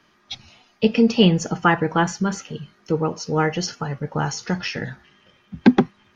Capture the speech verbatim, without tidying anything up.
It contains a fiberglass muskie, the world's largest fiberglass structure.